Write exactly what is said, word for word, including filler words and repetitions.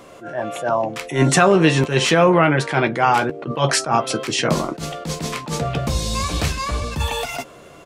and film. In television, the showrunner's kind of God. The buck stops at the showrunner.